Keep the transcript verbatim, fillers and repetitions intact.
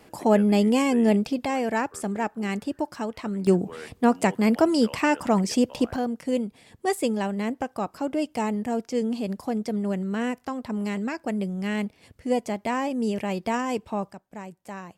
คนในแง่เงินที่ได้รับสำหรับงานที่พวกเขาทำอยู่นอกจากนั้นก็มีค่าครองชีพที่เพิ่มขึ้นเมื่อสิ่งเหล่านั้นประกอบเข้าด้วยกันเราจึงเห็นคนจำนวนมากต้องทำงานมากกว่าหนึ่งงานเพื่อจะได้มีรายได้พอกับรายจ่าย